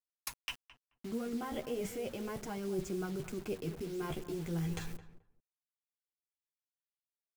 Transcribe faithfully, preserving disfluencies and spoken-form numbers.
Duol mar A F A ema tayo weche mag tuke e piny mar England.